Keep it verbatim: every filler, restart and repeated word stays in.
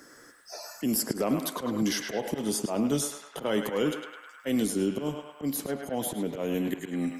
Insgesamt konnten die Sportler des Landes drei Gold-, eine Silber- und zwei Bronzemedaillen gewinnen.